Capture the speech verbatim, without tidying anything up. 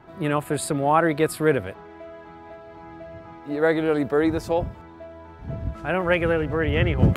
You know, if there's some water, he gets rid of it. You regularly birdie this hole? I don't regularly birdie any hole.